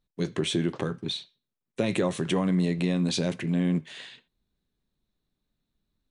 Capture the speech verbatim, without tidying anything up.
with Pursuit of Purpose. Thank y'all for joining me again this afternoon.